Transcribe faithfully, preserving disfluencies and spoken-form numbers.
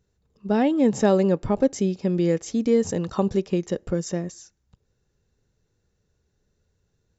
Buying and selling a property can be a tedious and complicated process.